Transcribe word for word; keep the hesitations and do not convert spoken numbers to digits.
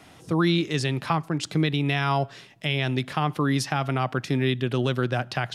three is in conference committee now, and the conferees have an opportunity to deliver that tax